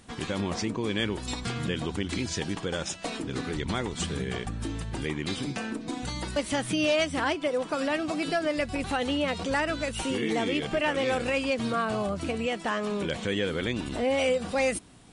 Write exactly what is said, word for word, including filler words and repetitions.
Estamos a cinco de enero del dos mil quince, vísperas de los Reyes Magos. Eh, Lady Lucy. Pues así es. Ay, tenemos que hablar un poquito de la Epifanía. Claro que sí, sí la víspera de los Reyes Magos. Qué día tan... La estrella de Belén. Eh, pues...